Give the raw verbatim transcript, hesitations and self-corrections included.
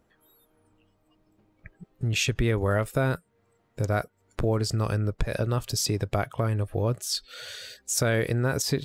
You should be aware of that, that that ward is not in the pit enough to see the back line of wards. So in that